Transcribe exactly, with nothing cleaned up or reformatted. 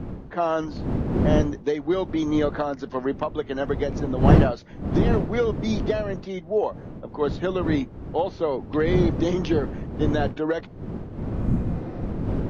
cons, and they will be neocons if a Republican ever gets in the White House. There will be guaranteed war. Of course, Hillary also grave danger in that direct